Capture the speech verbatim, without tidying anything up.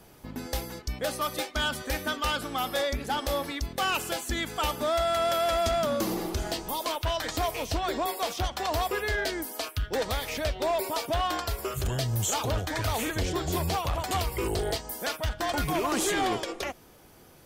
Eu só te peço, tenta mais uma vez, amor, me passa esse favor. Vamos a bola e solta o som e vamos dançar pro Robinho. O rei chegou, papai. Vamos colocar fogo no bagulho. Repertório do Brasil.